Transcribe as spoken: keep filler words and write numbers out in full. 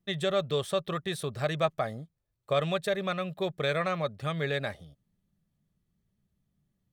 ନିଜର ଦୋଷତ୍ରୁଟି ସୁଧାରିବା ପାଇଁ କର୍ମଚାରୀମାନଙ୍କୁ ପ୍ରେରଣା ମଧ୍ୟ ମିଳେନାହିଁ ।